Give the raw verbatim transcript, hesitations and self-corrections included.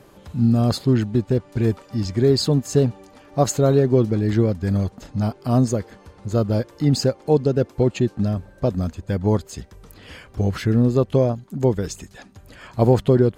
На службите пред изгрејсонце, Австралија го одбележува денот на Анзак, за да им се оддаде почит на паднатите борци. Поопширно за тоа во вестите. А во вториот